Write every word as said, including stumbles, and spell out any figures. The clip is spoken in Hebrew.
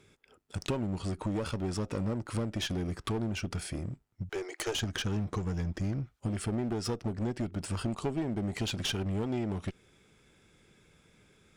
אטומים הוחזקו יחד בעזרת ענן קוונטי של אלקטרונים משותפים, במקרה של קשרים קוולנטיים, או לפעמים בעזרת מגנטיות בטווחים קרובים, במקרה של קשרים איוניים או